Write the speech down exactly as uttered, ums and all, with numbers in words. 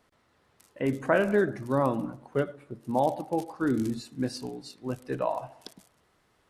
A Predator drone equipped with multiple cruise missiles lifted off.